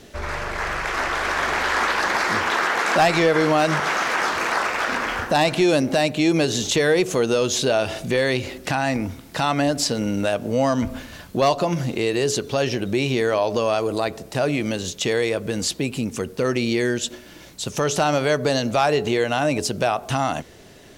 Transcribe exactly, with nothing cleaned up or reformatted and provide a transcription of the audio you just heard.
Thank you, everyone. Thank you, and thank you, Missus Cherry, for those uh, very kind comments and that warm welcome. It is a pleasure to be here, although I would like to tell you, Missus Cherry, I've been speaking for thirty years. It's the first time I've ever been invited here, and I think it's about time.